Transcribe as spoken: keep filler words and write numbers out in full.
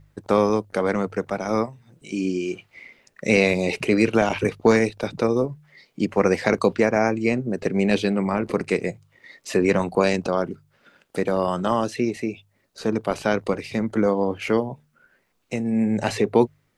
todo, que haberme preparado y eh, escribir las respuestas, todo, y por dejar copiar a alguien me termina yendo mal porque se dieron cuenta o algo. Pero no, sí, sí, suele pasar. Por ejemplo, yo en, hace poco